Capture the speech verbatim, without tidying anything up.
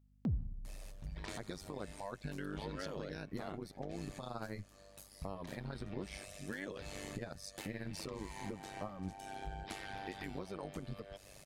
I guess for like bartenders oh, and really? stuff like that. Yeah, huh. It was owned by um, Anheuser-Busch. Really? Yes. And so the um, it, it wasn't open to the